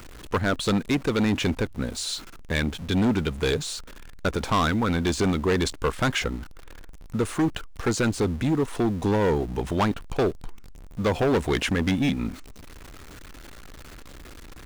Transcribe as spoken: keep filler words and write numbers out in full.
perhaps an eighth of an inch in thickness, and denuded of this, at the time when it is in the greatest perfection, the fruit presents a beautiful globe of white pulp, the whole of which may be eaten.